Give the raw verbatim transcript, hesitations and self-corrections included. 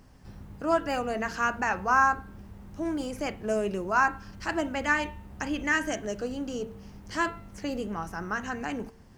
รวดเร็วเลยนะคะแบบว่าพรุ่งนี้เสร็จเลยหรือว่าถ้าเป็นไปได้อาทิตย์หน้าเสร็จเลยก็ยิ่งดีถ้าคลินิกหมอสามารถทำได้หนู